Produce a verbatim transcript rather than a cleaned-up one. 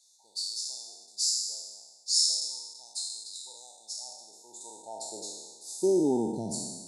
Because that's kind of what we can see right now. Second order consequences. What happens after the first order consequences? Third order consequences.